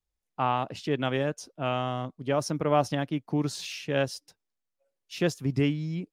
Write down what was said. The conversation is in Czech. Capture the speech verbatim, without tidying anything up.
A ještě jedna věc. Uh, udělal jsem pro vás nějaký kurz šest, šest videí